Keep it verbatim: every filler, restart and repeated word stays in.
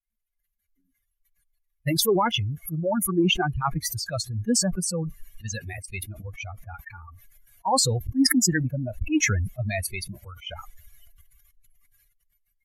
Thanks for watching. For more information on topics discussed in this episode, visit Matt's Basement Workshop dot com. Also, please consider becoming a patron of Matt's Basement Workshop.